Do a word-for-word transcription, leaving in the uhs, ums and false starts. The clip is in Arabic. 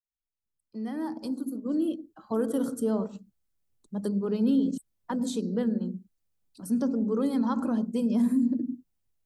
ان انا انتوا تدوني حريه الاختيار، ما تجبرنيش، محدش يجبرني. بس انتوا تجبروني انا هكره الدنيا.